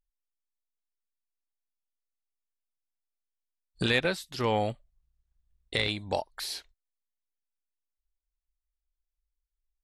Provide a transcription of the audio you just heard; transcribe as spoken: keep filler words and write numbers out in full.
Let us draw a box.